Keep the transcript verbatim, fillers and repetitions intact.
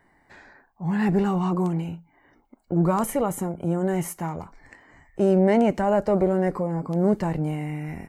Ona je bila u agoniji. Ugasila sam i ona je stala. I meni je tada to bilo neko onako unutarnje